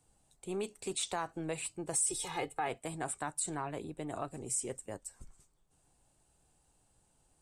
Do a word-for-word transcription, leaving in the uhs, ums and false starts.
Die Mitgliedstaaten möchten, dass Sicherheit weiterhin auf nationaler Ebene organisiert wird.